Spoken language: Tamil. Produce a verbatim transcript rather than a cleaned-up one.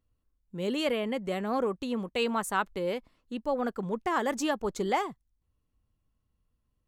மெலியறேன்னு தெனம் ரொட்டியும் முட்டையுமா சாப்ட்டு, இப்போ உனக்கு முட்டை அலர்ஜியா போச்சுல்ல...